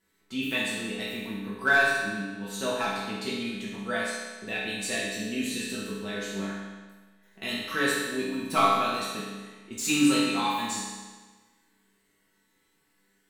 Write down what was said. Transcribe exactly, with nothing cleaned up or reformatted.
Defensively, I think we progressed. We will still have to continue to progress. With that being said, it's a new system for players to learn. And Chris, we, we've talked about this, but it seems like the offense is